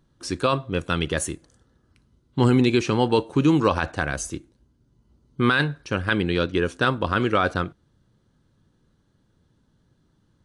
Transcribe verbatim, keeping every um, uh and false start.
کسیکا مفنا میگسید. مهم اینه که شما با کدوم راحت تر هستید. من چون همین رو یاد گرفتم با همین راحتم.